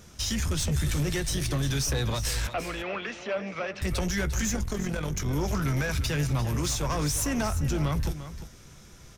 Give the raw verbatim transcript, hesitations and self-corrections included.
Les chiffres sont plutôt négatifs dans les Deux-Sèvres. À Mauléon, l'Essiam va être étendu à plusieurs communes alentours. Le maire Pierre-Yves Marollo sera au Sénat demain pour